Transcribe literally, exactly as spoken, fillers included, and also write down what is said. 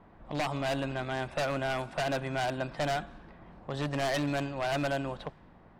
اللهم علمنا ما ينفعنا وانفعنا بما علمتنا وزدنا علما وعملا وتقوى.